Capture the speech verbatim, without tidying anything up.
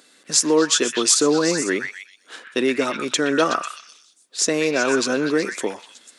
His lordship was so angry that he got me turned off, saying I was ungrateful.